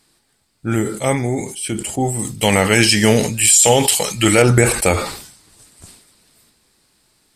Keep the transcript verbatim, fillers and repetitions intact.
Le hameau se trouve dans la région du Centre de l'Alberta.